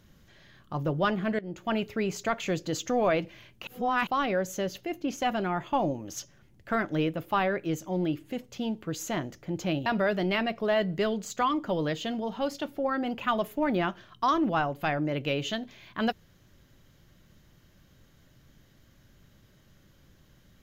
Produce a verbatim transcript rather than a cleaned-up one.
Of the one hundred twenty-three structures destroyed, Cal Fire says fifty-seven are homes. Currently, the fire is only fifteen percent contained. Remember, the NAMIC-led Build Strong Coalition will host a forum in California on wildfire mitigation, and the